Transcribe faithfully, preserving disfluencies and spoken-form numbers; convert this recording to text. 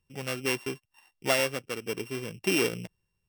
algunas veces vayas a perder ese sentido, ¿no?